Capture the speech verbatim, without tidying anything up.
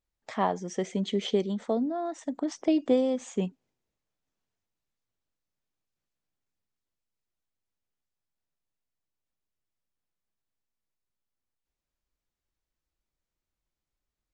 Caso você sentiu o cheirinho e falou: "Nossa, gostei desse".